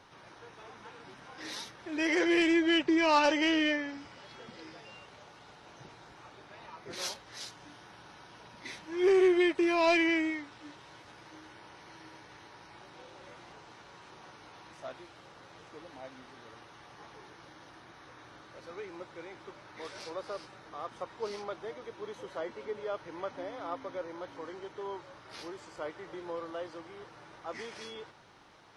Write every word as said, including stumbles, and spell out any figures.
लेकिन मेरी बेटी हार गई है। मेरी बेटी हार गई है। साथी चलो मार लीजिए ऐसा भाई, हिम्मत करें तो थोड़ा सा आप सबको हिम्मत दें, क्योंकि पूरी सोसाइटी के लिए आप हिम्मत हैं। आप अगर हिम्मत छोड़ेंगे तो पूरी सोसाइटी डिमोरलाइज होगी। अभी भी